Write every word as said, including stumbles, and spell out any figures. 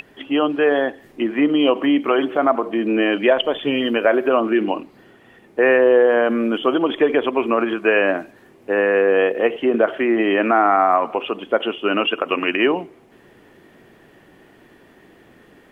Ισχύονται οι δήμοι οι οποίοι προήλθαν από τη διάσπαση μεγαλύτερων δήμων. Ε, στο Δήμο της Κέρκυρας, όπως γνωρίζετε, ε, έχει ενταχθεί ένα ποσό της τάξης του ενός εκατομμυρίου.